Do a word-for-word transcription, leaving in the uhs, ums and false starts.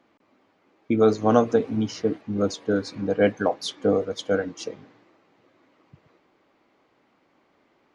He was one of the initial investors in the Red Lobster restaurant chain.